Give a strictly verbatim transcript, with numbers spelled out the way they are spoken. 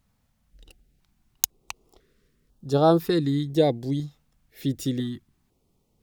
Jagam feli, jabui, fitili.